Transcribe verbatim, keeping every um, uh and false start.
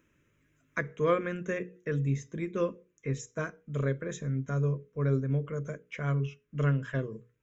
Actualmente el distrito está representado por el Demócrata Charles Rangel.